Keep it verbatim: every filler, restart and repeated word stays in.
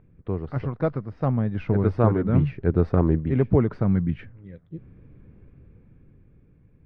Тоже а шорткат это самая дешевая это история, самый да? бич, это самый бич. Или полик самый бич? Нет.